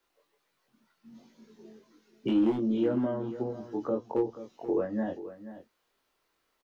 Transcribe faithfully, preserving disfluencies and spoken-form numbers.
Iyi ni yo mpamvu mvuga ko ku Banyarwanda